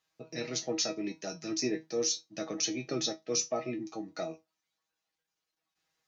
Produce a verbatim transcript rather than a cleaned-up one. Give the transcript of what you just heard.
és responsabilitat dels directors d'aconseguir que els actors parlin com cal.